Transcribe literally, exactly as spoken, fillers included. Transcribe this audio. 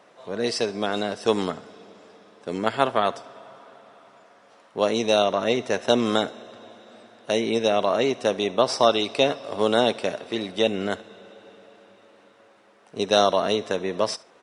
وليس بمعنى ثم، ثم حرف عطف. وإذا رأيت ثم أي إذا رأيت ببصرك هناك في الجنة، إذا رأيت ببصر